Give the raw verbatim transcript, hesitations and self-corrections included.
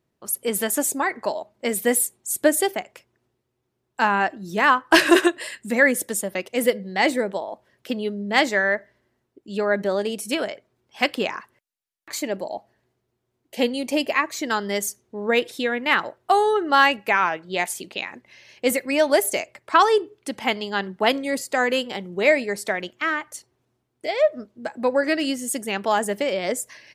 Is this a SMART goal? Is this specific? Uh, yeah, very specific. Is it measurable? Can you measure your ability to do it? Heck yeah. Actionable. Can you take action on this right here and now? Oh my God, yes you can. Is it realistic? Probably depending on when you're starting and where you're starting at. But we're going to use this example as if it is.